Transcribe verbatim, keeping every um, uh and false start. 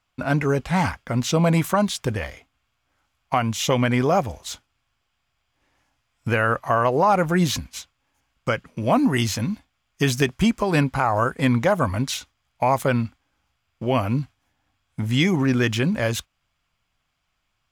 under attack on so many fronts today, on so many levels? There are a lot of reasons, but one reason is that people in power in governments often, one, view religion as